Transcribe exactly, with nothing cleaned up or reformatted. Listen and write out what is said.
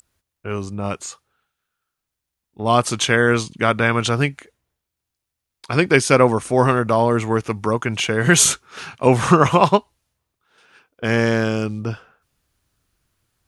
It was nuts. Lots of chairs got damaged. I think I think they said over four hundred dollars worth of broken chairs overall. And